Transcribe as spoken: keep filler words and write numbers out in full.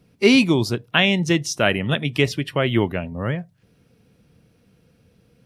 Eagles at A N Z Stadium. Let me guess which way you're going, Maria.